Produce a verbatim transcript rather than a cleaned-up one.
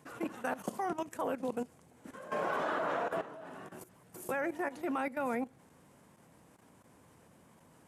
That horrible colored woman. Where exactly am I going?